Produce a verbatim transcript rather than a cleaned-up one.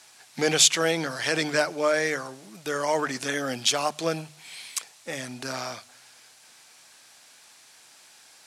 ministering or heading that way, or they're already there in Joplin. And uh,